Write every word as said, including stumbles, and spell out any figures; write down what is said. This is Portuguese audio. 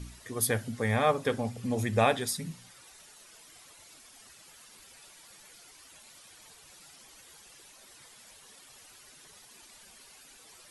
que você acompanhava? Tem alguma novidade assim?